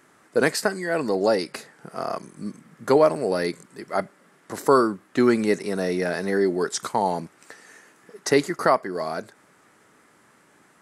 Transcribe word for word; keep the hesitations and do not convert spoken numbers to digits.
The next time you're out on the lake, um, go out on the lake. I prefer doing it in a uh, an area where it's calm. Take your crappie rod,